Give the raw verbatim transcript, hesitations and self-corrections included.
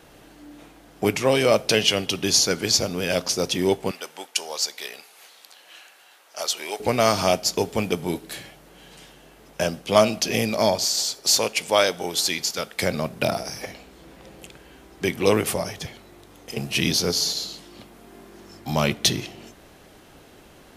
We draw your attention to this service and we ask that you open the book to us again. As we open our hearts, open the book, and plant in us such viable seeds that cannot die. Be glorified in Jesus' mighty